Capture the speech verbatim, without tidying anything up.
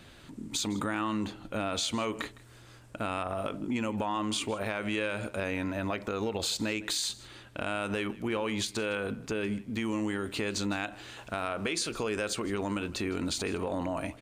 some ground uh, smoke, uh, you know, bombs, what have you, and, and like the little snakes uh, they we all used to, to do when we were kids and that. Uh, basically, that's what you're limited to in the state of Illinois.